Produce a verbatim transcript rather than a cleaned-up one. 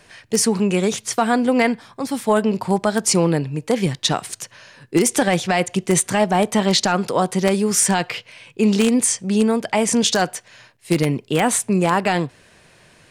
besuchen Gerichtsverhandlungen und verfolgen Kooperationen mit der Wirtschaft. Österreichweit gibt es drei weitere Standorte der JUSHAG in Linz, Wien und Eisenstadt. Für den ersten Jahrgang